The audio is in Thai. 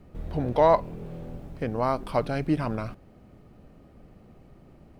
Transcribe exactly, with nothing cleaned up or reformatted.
ผมก็เห็นว่าเขาจะให้พี่ทำนะ